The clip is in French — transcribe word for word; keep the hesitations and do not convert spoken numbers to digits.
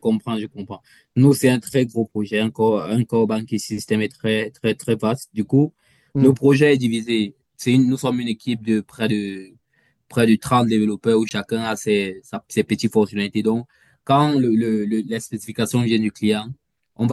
comprends, je comprends. Nous, c'est un très gros projet. Un core, un core banking system est très, très, très vaste. Du coup, le Hmm. projet est divisé. C'est une, nous sommes une équipe de près de, près de trente développeurs où chacun a ses, sa- ses petites fonctionnalités. Donc, quand le, le, le- les spécifications viennent du client, on